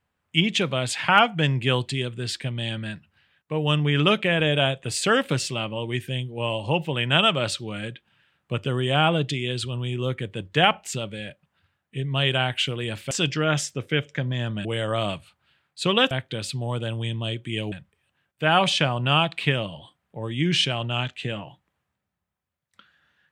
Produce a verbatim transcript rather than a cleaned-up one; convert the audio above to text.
Each of us have been guilty of this commandment. But when we look at it at the surface level, we think, well, hopefully none of us would. But the reality is when we look at the depths of it, it might actually affect. Let's address the fifth commandment, whereof. So let's affect us more than we might be aware. Thou shalt not kill, or you shall not kill.